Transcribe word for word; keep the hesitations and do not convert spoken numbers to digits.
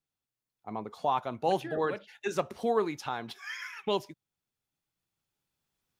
I'm on the clock on both your, boards. What? This is a poorly timed multi.